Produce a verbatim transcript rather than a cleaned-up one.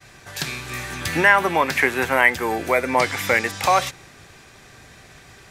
Now the monitor is at an angle where the microphone is partially